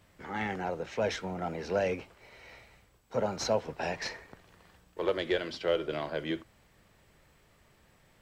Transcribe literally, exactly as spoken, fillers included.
Iron out of the flesh wound on his leg. Put on sulfa packs. Well, let me get him started, then I'll have you